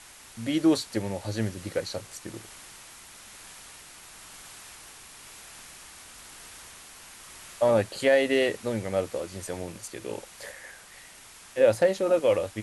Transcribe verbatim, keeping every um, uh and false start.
B 動詞っていうものを初めて理解したんですけど、あ気合でどうにかなるとは人生思うんですけど、いや最初だからび